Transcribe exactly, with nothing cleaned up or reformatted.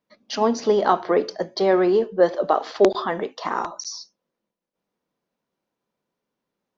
jointly operate a dairy with about four hundred cows.